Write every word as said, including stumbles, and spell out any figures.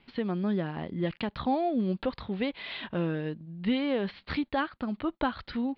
C'est maintenant il y a, il y a quatre ans, où on peut retrouver euh, des street art un peu partout.